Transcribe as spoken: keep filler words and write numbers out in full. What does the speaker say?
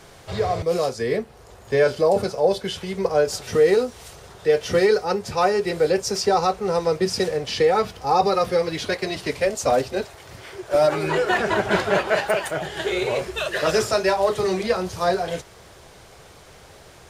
Hier am Möllersee. Der Lauf ist ausgeschrieben als Trail. Der Trail-Anteil, den wir letztes Jahr hatten, haben wir ein bisschen entschärft, aber dafür haben wir die Strecke nicht gekennzeichnet. Ähm, das ist dann der Autonomieanteil eines